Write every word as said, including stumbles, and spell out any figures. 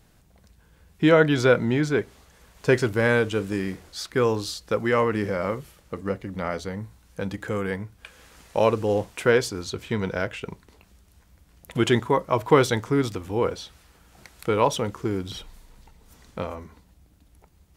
He argues that music takes advantage of the skills that we already have of recognizing and decoding audible traces of human action, which of course includes the voice, but it also includes um,